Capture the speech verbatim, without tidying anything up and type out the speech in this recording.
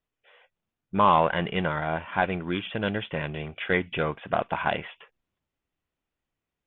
Mal and Inara, having reached an understanding, trade jokes about the heist.